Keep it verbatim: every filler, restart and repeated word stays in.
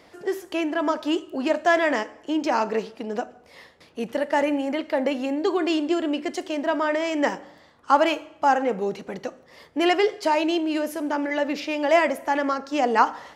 കേന്ദ്രമാക്കി ഉയർത്താനാണ് ഇന്ത്യ ആഗ്രഹിക്കുന്നത്. ഇത്തരക്കാരെ നേരിൽ കണ്ട് എന്തുകൊണ്ട് ഇന്ത്യ ഒരു മികച്ച കേന്ദ്രമാണ് എന്ന് അവരെ പറഞ്ഞ് ബോധ്യപ്പെടുത്തും. നിലവിൽ ചൈനയും യു എസും തമ്മിലുള്ള വിഷയങ്ങളെ അടിസ്ഥാനമാക്കിയല്ല